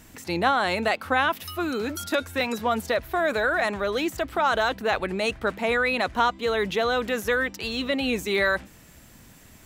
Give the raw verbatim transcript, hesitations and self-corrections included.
sixty-nine that Kraft Foods took things one step further and released a product that would make preparing a popular Jell-O dessert even easier.